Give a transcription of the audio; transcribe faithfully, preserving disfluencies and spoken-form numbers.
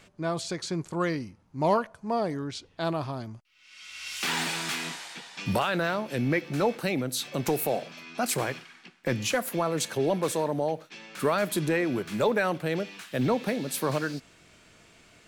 now six and three. Mark Myers, Anaheim. Buy now and make no payments until fall. That's right. At Jeff Weiler's Columbus Auto Mall, drive today with no down payment and no payments for one hundred.